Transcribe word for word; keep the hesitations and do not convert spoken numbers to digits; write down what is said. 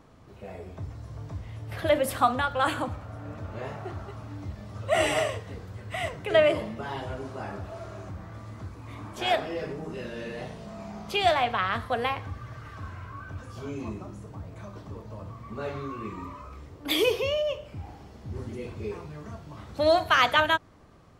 ไก่ก็เลยไปซ้อมนอกรอบก็เลยไปบ้าเขาทุกวันชื่อไม่ได้พูดเลยนะชื่ออะไรบ้าคนแรกชื่อมายุรีบุญเด็กเก่งหูป่าเจ้าน้